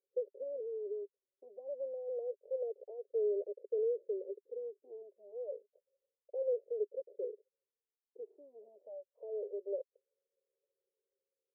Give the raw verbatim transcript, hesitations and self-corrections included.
This plan, however, would that of a man not too much offering an explanation as putting things into words, almost into pictures, to see himself how it would look.